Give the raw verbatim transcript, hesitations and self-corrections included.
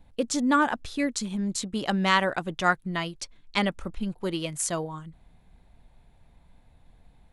It did not appear to him to be a matter of a dark night and a propinquity and so on.